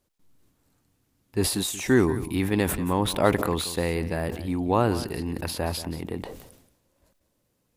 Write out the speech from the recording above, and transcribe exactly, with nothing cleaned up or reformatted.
This is true, even if most articles say that he was assassinated.